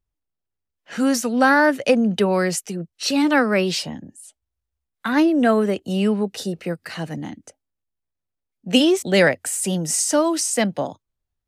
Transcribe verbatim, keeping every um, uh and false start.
whose love endures through generations. I know that you will keep your covenant. These lyrics seem so simple,